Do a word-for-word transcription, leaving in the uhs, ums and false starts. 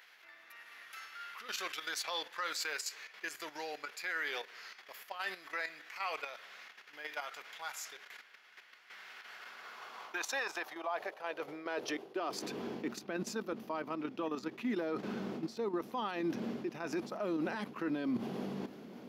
Crucial to this whole process is the raw material, a fine-grained powder made out of plastic. This is, if you like, a kind of magic dust, expensive at five hundred dollars a kilo, and so refined it has its own acronym.